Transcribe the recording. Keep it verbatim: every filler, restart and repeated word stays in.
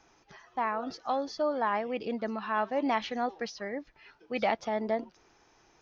Towns also lie within the Mojave National Preserve, with the attendant